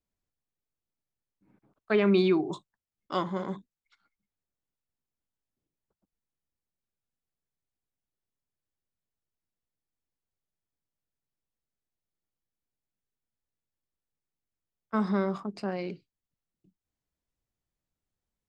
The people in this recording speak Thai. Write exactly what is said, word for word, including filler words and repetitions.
ก็ยังมีอยู่อะฮะอะฮะเข้าใจ